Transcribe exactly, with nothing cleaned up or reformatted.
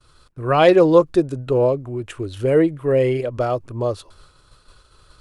The rider looked at the dog, which was very gray about the muzzle.